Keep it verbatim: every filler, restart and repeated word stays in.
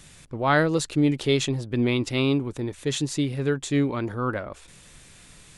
The wireless communication has been maintained with an efficiency hitherto unheard of.